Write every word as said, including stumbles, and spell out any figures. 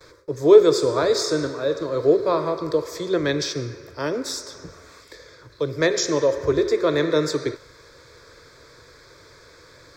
Obwohl wir so reich sind im alten Europa, haben doch viele Menschen Angst. Und Menschen oder auch Politiker nehmen dann so Begriffe